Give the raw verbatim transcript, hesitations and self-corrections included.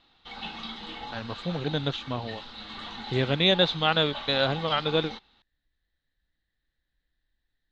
يعني مفهوم غنى النفس ما هو؟ هي غنية نفس معنى، هل معنى ذلك